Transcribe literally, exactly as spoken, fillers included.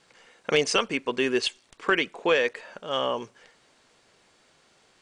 I mean, some people do this pretty quick. Um,